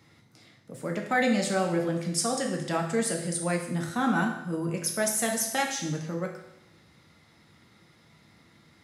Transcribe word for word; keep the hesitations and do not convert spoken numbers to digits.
Before departing Israel, Rivlin consulted with doctors of his wife Nechama, who expressed satisfaction with her recovery.